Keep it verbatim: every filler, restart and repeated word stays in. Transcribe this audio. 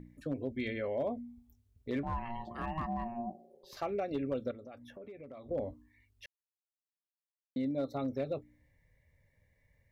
총 소비해요. 일본 산란 일벌들을 다 처리를 하고 있는 상태에서